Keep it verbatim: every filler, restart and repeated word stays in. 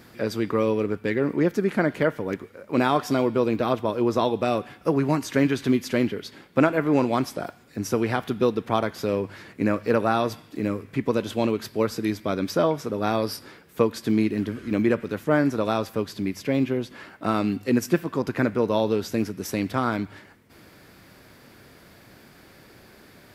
as we grow a little bit bigger, we have to be kind of careful. Like when Alex and I were building Dodgeball, it was all about, oh, we want strangers to meet strangers. But not everyone wants that. And so we have to build the product so, you know, it allows, you know, people that just want to explore cities by themselves. It allows folks to meet and to, you know, meet up with their friends. It allows folks to meet strangers. Um, and it's difficult to kind of build all those things at the same time.